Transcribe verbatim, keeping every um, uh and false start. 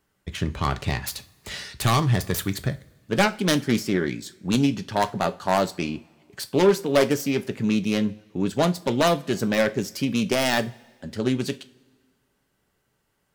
Fiction podcast. Tom has this week's pick. The documentary series, We Need to Talk About Cosby, explores the legacy of the comedian who was once beloved as America's T V dad until he was a